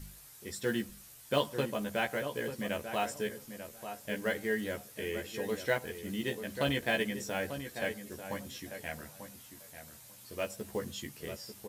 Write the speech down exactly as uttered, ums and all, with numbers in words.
a sturdy belt clip on the back right there. It's made out of plastic. And right here you have a shoulder strap if you need it, and plenty of padding inside to protect your point and shoot camera. So that's the point and shoot case.